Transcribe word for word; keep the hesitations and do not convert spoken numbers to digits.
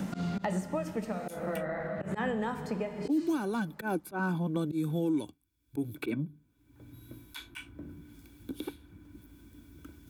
As a sports photographer, it's not enough to get the ụgbọala nke atọ ahụ nọ n'ihu ụlọ bụ nke m.